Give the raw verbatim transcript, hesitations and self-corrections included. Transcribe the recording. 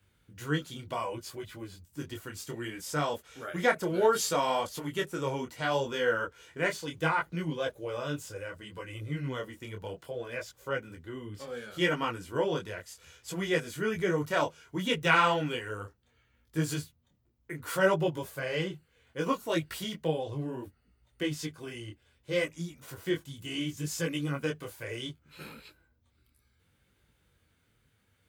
drinking bouts, which was the different story in itself. Right. We got to Warsaw, so we get to the hotel there, and actually Doc knew Lech Walesa and everybody, and he knew everything about Polonask Fred and the Goose. Oh, yeah. He had him on his Rolodex. So we had this really good hotel. We get down there, there's this incredible buffet. It looked like people who were basically hadn't eaten for fifty days descending on that buffet.